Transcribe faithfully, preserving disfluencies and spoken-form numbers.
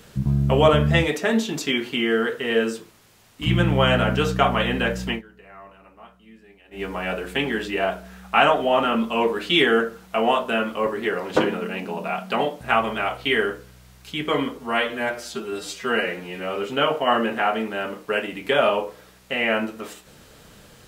And what I'm paying attention to here is even when I've just got my index finger down and I'm not using any of my other fingers yet, I don't want them over here, I want them over here. Let me show you another angle of that. Don't have them out here. Keep them right next to the string, you know. There's no harm in having them ready to go, and the